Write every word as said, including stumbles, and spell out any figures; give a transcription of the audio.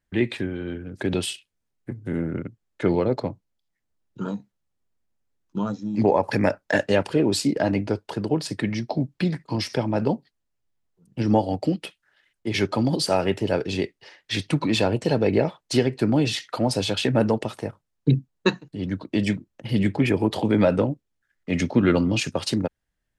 que, que, de- que, que voilà, quoi. Ouais. Moi, j'ai. Bon, après, ma... et après aussi, anecdote très drôle, c'est que du coup, pile quand je perds ma dent, je m'en rends compte et je commence à arrêter la... J'ai, j'ai tout... j'ai arrêté la bagarre directement et je commence à chercher ma dent par terre. Et du coup, et du... et du coup, j'ai retrouvé ma dent et du coup, le lendemain, je suis parti me